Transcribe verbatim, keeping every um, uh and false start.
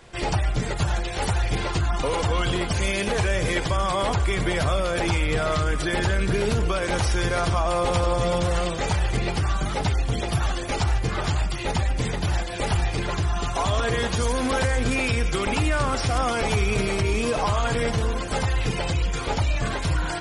ओ होली खेल रहे बांके बिहारी, आज रंग बरस रहा। और झूम रही दुनिया सारी, और